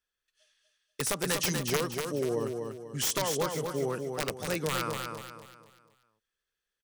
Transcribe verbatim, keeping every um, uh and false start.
It's something that you work for, you start working for it on a playground.